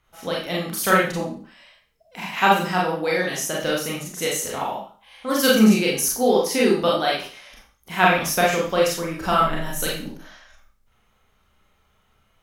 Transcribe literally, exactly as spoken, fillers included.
like, and starting to have them have awareness that those things exist at all. And those are things you get in school too, but like having a special place where you come and that's like